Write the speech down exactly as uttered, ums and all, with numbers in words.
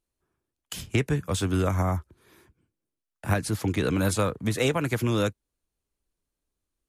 kæppe og så videre har, har altid fungeret. Men altså, hvis aberne kan finde ud af at